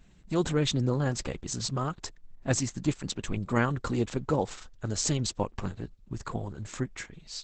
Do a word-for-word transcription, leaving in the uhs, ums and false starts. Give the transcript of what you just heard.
The alteration in the landscape is as marked as is the difference between ground cleared for golf and the same spot planted with corn and fruit trees.